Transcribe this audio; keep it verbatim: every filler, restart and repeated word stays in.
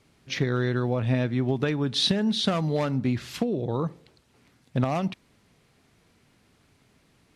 chariot or what have you. Well, they would send someone before and on